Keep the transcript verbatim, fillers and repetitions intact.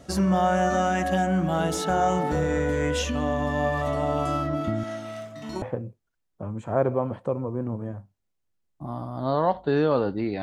is my light and my salvation. حلو. مش عارف بقى، محتار ما بينهم يعني. آه انا رحت دي ولا دي يعني.